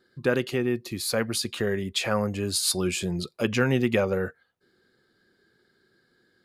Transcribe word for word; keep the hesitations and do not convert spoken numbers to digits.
dedicated to cybersecurity challenges, solutions, a journey together